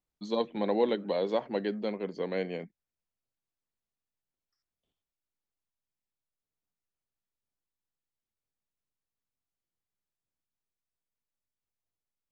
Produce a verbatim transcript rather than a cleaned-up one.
بالظبط، ما انا بقول لك بقى زحمه جدا غير زمان يعني.